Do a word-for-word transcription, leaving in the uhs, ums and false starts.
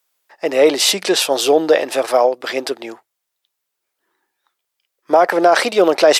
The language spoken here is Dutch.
en de hele cyclus van zonde en verval begint opnieuw. Maken we na Gideon een klein